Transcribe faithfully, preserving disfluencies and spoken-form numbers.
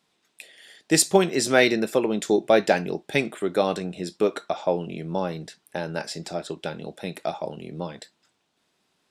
This point is made in the following talk by Daniel Pink regarding his book A Whole New Mind, and that's entitled Daniel Pink, A Whole New Mind.